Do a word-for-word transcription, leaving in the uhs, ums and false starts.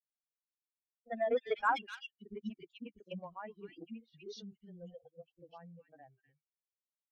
Аналітики кажуть, що такі підхід допомагає у більш вишуканому облаштуванні бренду.